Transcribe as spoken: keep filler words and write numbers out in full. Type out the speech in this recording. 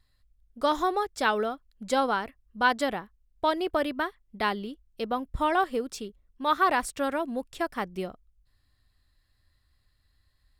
ଗହମ, ଚାଉଳ, ଜୱାର, ବାଜରା, ପନିପରିବା, ଡାଲି ଏବଂ ଫଳ ହେଉଛି ମହାରାଷ୍ଟ୍ରର ମୁଖ୍ୟ ଖାଦ୍ୟ ।